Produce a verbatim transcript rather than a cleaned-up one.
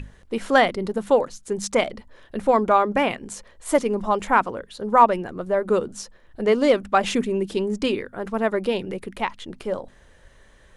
They fled into the forests instead, and formed armed bands, setting upon travellers and robbing them of their goods, and they lived by shooting the king's deer and whatever game they could catch and kill.